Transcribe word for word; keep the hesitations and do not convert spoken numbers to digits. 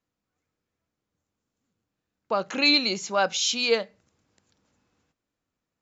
покрылись вообще